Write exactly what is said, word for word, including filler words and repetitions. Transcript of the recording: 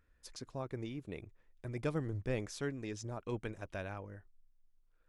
six o'clock in the evening, and the government bank certainly is not open at that hour.